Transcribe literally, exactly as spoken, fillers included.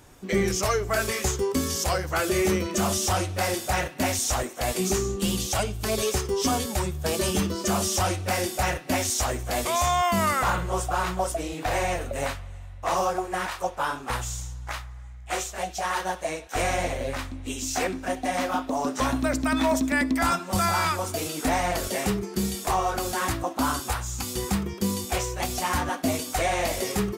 Y soy feliz, soy feliz. Yo soy del verde, soy feliz. Y soy feliz, soy muy feliz. Yo soy del verde, soy feliz. ¡Oh! Vamos, vamos mi verde, por una copa más. Esta hinchada te quiere y siempre te va a apoyar. ¿Dónde están los que cantan? Vamos, vamos mi verde, por una copa más. Esta hinchada te quiere